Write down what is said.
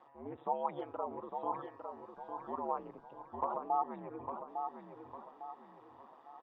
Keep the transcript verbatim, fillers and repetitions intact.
So என்ற ஒரு சொல் என்ற ஒரு சொல் உருவாகியிருக்கிறது.